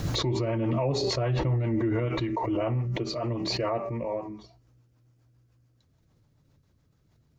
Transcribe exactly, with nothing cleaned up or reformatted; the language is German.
Zu seinen Auszeichnungen gehört die Collane des Annunziatenordens.